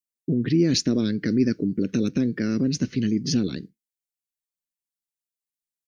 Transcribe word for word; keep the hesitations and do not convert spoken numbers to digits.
Hongria estava en camí de completar la tanca abans de finalitzar l'any.